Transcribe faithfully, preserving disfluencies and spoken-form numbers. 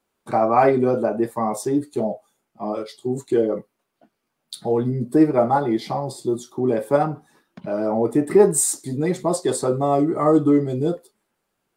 travail là, de la défensive qui ont, euh, je trouve que ont limité vraiment les chances là, du Cool F M. Euh, ont été très disciplinés. Je pense qu'il y a seulement eu un, deux minutes